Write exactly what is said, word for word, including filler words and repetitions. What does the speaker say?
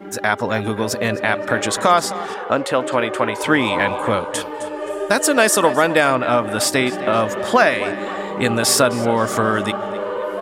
Apple and Google's in-app purchase costs until twenty twenty-three, end quote. That's a nice little rundown of the state of play in this sudden war for the